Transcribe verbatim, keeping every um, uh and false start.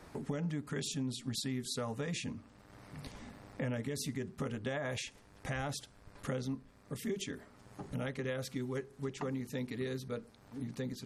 When do Christians receive salvation? And I guess you could put a dash, past, present, or future. And I could ask you what, which one you think it is, but you think it's